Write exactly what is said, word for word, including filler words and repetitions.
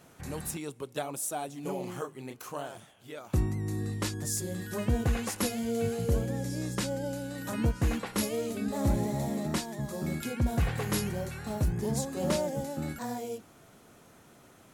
No tears, but down inside, you know I'm hurting and crying. Yeah. I said one of these days, I'ma be paid mine. Gonna get my feet up off this ground. I ain't